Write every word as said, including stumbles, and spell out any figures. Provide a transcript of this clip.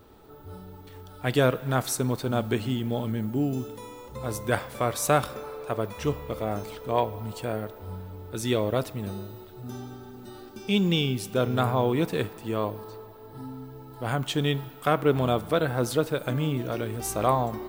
اگر نفس متنبهی مؤمن بود، از ده فرسخ توجه به قتلگاه می کرد و زیارت می نمود. این نیز در نهایت احتیاط. و همچنین قبر منور حضرت امیر علیه السلام